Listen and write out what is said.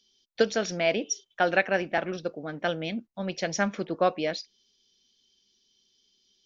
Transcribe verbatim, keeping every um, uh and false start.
Tots els mèrits caldrà acreditar-los documentalment o mitjançant fotocòpies.